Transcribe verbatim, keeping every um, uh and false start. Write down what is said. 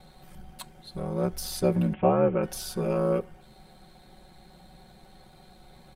So that's seven and five. That's uh,